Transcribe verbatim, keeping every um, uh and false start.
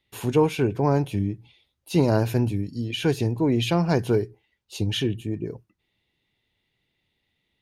福州市公安局晋安分局以涉嫌故意伤害罪刑事拘留。